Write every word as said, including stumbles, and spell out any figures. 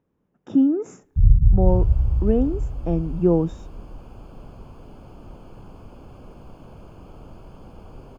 King's Morries and Yeo's